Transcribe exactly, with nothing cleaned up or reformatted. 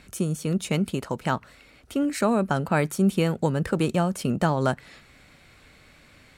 进行全体投票。听首尔板块，今天我们特别邀请到了